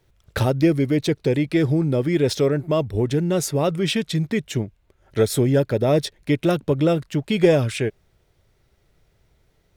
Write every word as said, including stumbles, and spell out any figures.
ખાદ્ય વિવેચક તરીકે, હું નવી રેસ્ટોરન્ટમાં ભોજનના સ્વાદ વિશે ચિંતિત છું. રસોઈયા કદાચ કેટલાક પગલાં ચૂકી ગયા હશે.